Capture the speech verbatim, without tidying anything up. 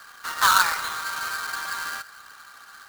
Stars.